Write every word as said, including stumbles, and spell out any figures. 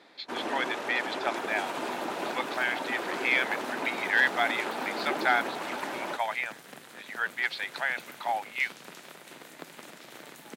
destroy this man is telling down. That's what Clarence did for him and for me and everybody else. I mean, sometimes you can call him, as you heard Biff say, Clarence would call you.